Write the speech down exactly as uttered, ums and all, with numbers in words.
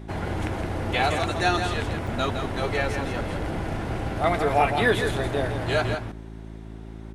Gas on the downshift, no, no gas on the upshift. I went through a lot of gears just right there. Yeah. yeah.